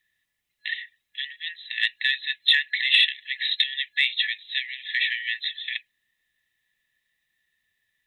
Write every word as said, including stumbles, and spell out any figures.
And there's a gently shimmering stony beach with several fishermen's huts.